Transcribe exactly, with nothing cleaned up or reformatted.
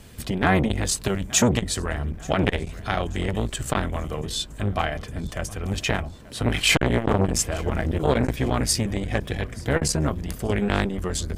fifty ninety has thirty-two gigs of RAM. One day, I'll be able to find one of those and buy it and test it on this channel. So make sure you don't miss that when I do. Oh, and if you want to see the head-to-head comparison of the forty ninety versus the